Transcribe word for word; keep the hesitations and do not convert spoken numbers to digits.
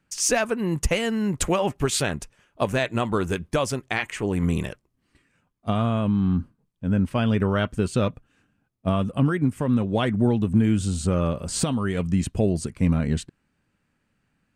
seven, ten, twelve percent of that number that doesn't actually mean it. Um, and then finally, to wrap this up, uh, I'm reading from the Wide World of News' uh, a summary of these polls that came out yesterday.